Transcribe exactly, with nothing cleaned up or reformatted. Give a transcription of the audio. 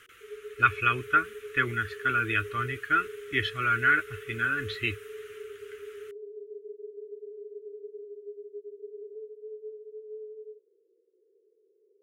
La flauta té una escala diatònica i sol anar afinada en si.